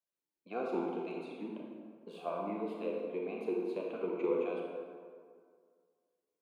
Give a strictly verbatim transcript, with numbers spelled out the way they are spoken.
Years after the incident, the Star Wars death remains at the center of Georgia's mind.